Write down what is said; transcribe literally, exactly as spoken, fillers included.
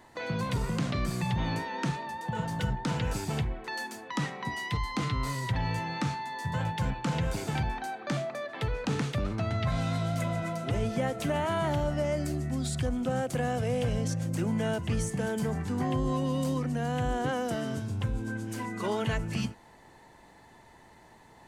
Huella clavel buscando a través de una pista nocturna con actitud.